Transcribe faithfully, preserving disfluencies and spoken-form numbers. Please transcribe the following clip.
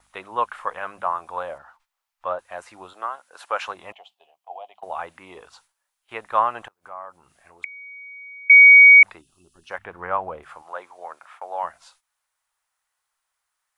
They looked for M. Danglars, but as he was not especially interested in poetical ideas, he had gone into the garden and was on the projected railway from Leghorn to Florence.